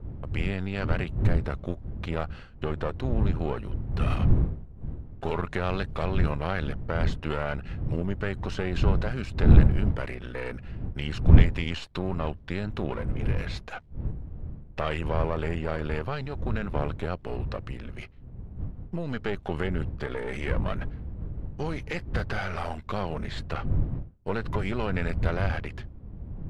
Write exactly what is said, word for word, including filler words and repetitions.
Pieniä värikkäitä kukkia, joita tuuli huojuttaa. Korkealle kallion aille päästyään muumipeikko seisoo tähystellen ympärilleen, niiskuneiti istuu nauttien tuulen vireestä. Taivaalla leijailee vain jokunen valkea poutapilvi. Muumipeikko venyttelee hieman. Voi että täällä on kaunista. Oletko iloinen, että lähdit?